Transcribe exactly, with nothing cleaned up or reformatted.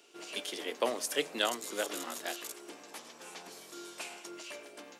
et qu'il répond aux strictes normes gouvernementales.